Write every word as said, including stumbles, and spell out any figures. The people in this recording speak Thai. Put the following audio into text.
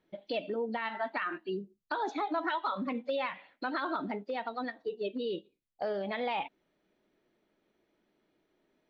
เก็บลูกได้มันก็สามปีเออใช่มะพร้าวหอมพันเตี้ยมะพร้าวหอมพันเตี้ยเขากำลังคิดเยพี่เออนั่นแหละ